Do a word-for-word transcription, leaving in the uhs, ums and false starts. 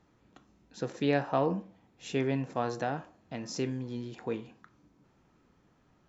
Sophia Hull Shirin Fozdar and SIM Yi Hui